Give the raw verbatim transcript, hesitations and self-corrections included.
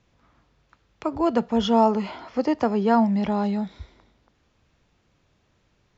погода пожалуй вот этого я умираю